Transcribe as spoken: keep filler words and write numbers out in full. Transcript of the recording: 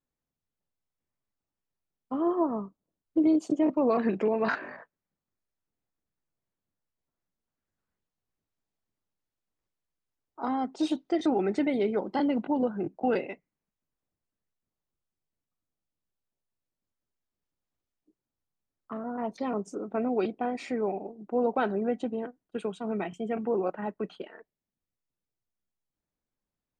哦，那边新加坡网很多吗？啊，就是，但是我们这边也有，但那个部落很贵。啊，这样子，反正我一般是用菠萝罐头，因为这边就是我上回买新鲜菠萝，它还不甜。